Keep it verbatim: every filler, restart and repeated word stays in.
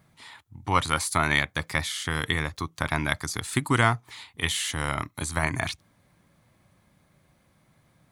borzasztóan érdekes életúttal rendelkező figura, és ez Weiner